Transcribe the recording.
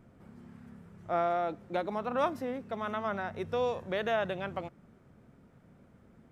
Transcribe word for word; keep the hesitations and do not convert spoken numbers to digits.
Uh, gak ke motor doang sih, kemana-mana. Itu beda dengan peng